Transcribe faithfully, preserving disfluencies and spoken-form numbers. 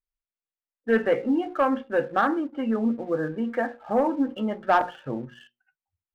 De byienkomst wurdt moandeitejûn oer in wike holden yn it doarpshûs.